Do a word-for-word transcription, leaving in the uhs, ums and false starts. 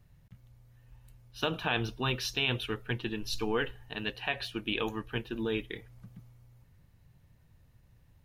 Sometimes blank stamps were printed and stored, and the text would be overprinted later.